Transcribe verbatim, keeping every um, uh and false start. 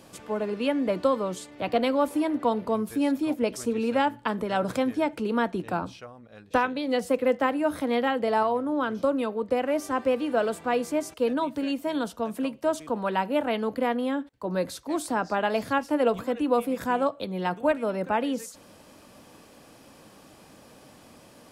por el bien de todos, ya que negocian con conciencia y flexibilidad ante la urgencia climática. También el secretario general de la ONU, Antonio Guterres, ha pedido a los países que no utilicen los conflictos como la guerra en Ucrania como excusa para alejarse del objetivo fijado en el Acuerdo de París.